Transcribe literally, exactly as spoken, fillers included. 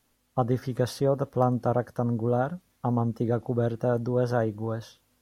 Edificació de planta rectangular amb antiga coberta a dues aigües.